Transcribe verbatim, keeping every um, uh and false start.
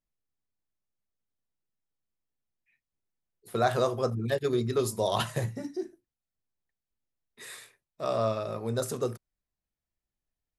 في الاخر اخبط دماغي ويجي له صداع. آه والناس تفضل.